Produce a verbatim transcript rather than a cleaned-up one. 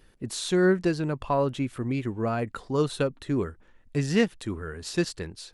It served as an apology for me to ride close up to her, as if to her assistance.